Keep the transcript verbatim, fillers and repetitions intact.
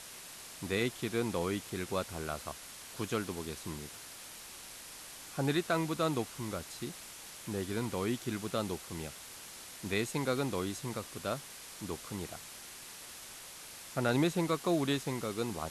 내 길은 너희 길과 달라서. 구 절도 보겠습니다. 하늘이 땅보다 높음같이 내 길은 너희 길보다 높으며 내 생각은 너희 생각보다 높으니라. 하나님의 생각과 우리의 생각은 완전히